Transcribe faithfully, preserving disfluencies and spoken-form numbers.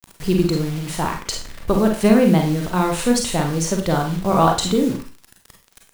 he be doing, in fact, but what very many of our first families have done or ought to do.